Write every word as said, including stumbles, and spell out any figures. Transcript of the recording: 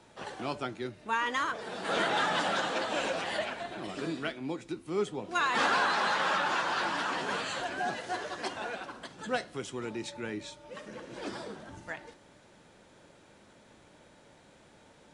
No, thank you. Why not? Well, I didn't reckon much at first one. Why not? Breakfast were a disgrace.